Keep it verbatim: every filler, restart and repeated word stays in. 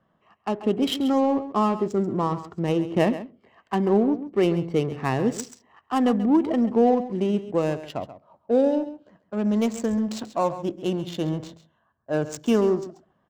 A traditional artisan mask maker, an old printing house, and a wood and gold leaf workshop, all reminiscent of the ancient uh, skills